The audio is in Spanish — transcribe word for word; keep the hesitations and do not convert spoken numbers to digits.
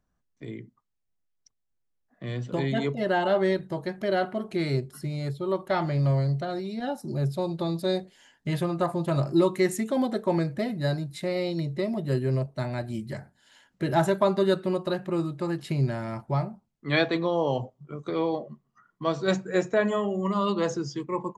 Sí, eso, Toca y yo, esperar a ver, toca esperar porque si eso lo cambia en noventa días, eso entonces, eso no está funcionando. Lo que sí, como te comenté, ya ni Chain ni Temo, ya ellos no están allí ya. Pero ¿hace cuánto ya tú no traes productos de China, Juan? yo ya tengo, yo creo, más este, este año una o dos veces, yo creo que fue